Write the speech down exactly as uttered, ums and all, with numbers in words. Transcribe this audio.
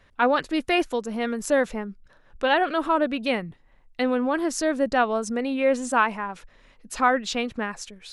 I want to be faithful to him and serve him, but I don't know how to begin. And when one has served the devil as many years as I have, it's hard to change masters.